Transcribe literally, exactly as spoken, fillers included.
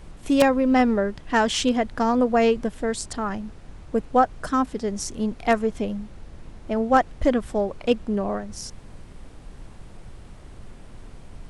Thea remembered how she had gone away the first time, with what confidence in everything, and what pitiful ignorance.